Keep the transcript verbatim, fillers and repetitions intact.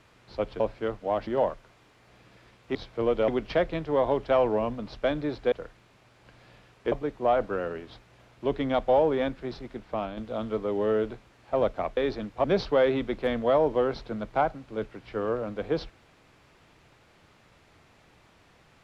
such as Philadelphia, Washington, New York. He Philadelphia would check into a hotel room and spend his day in public libraries, looking up all the entries he could find under the word helicopter. In this way, he became well versed in the patent literature and the history